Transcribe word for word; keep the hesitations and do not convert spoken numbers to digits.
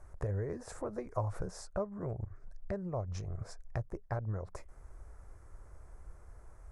There is for the office a room and lodgings at the Admiralty.